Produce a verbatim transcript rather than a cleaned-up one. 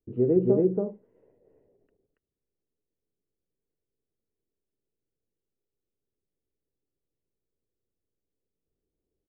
Dirais ça?